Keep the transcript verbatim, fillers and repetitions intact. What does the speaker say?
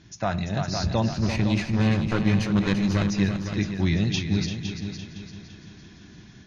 stanie, stąd musieliśmy podjąć modernizację tych ujęć.